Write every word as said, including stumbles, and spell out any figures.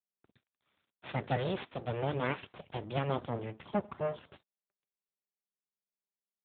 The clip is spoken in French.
Cette liste de monarques est bien entendu trop courte